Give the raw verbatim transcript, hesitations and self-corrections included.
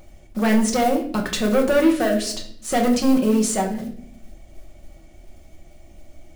Wednesday, October thirty-first, seventeen eighty-seven.